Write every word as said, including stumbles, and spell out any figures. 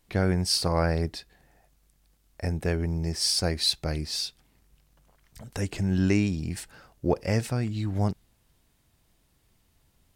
go inside and they're in this safe space. They can leave whatever you want.